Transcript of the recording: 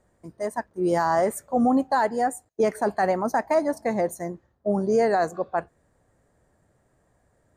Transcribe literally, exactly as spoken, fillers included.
actividades comunitarias y exaltaremos a aquellos que ejercen un liderazgo particular.